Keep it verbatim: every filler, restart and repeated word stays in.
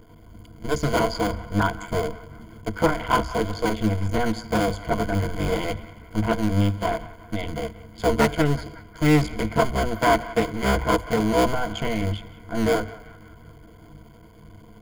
This is also not true. The current House legislation exempts those covered under V A from having to meet that mandate. So veterans, please be comforted in the fact that your health care will not change under